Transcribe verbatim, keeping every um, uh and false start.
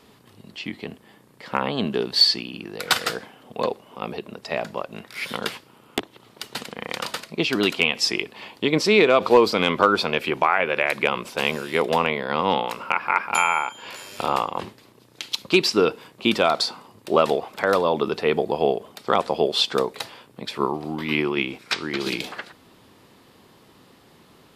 that you can kind of see there. Whoa, I'm hitting the tab button. Snarf. Yeah, I guess you really can't see it. You can see it up close and in person if you buy the dadgum thing or get one of your own. Ha ha ha. Um, keeps the keytops level, parallel to the table the whole throughout the whole stroke. Makes for a really, really